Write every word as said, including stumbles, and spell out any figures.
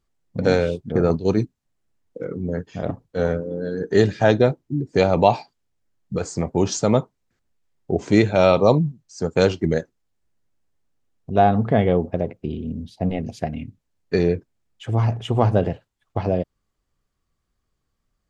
آه ماشي كده دورك. دوري. آه ماشي. اه. آه ايه الحاجة اللي فيها بحر بس ما فيهوش سمك، وفيها رمل بس ما فيهاش جبال؟ لا انا ممكن اجاوبها لك دي ثانية الا ثانية. ايه؟ شوف واحد، شوف واحدة غير، شوف واحدة غير.